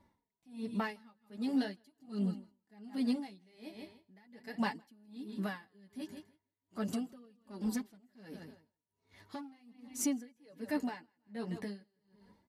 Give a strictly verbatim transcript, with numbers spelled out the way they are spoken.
thì bài học với những lời chúc mừng gắn với những ngày lễ đã được các bạn chú ý và ưa thích. Còn chúng tôi cũng rất phấn khởi. Hôm nay xin giới thiệu với các bạn động từ